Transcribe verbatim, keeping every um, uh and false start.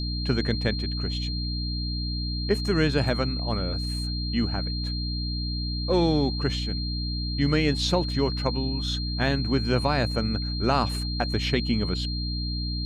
to the contented Christian. If there is a heaven on earth, you have it. O Christian, you may insult your troubles, and with Leviathan laugh at the shaking of a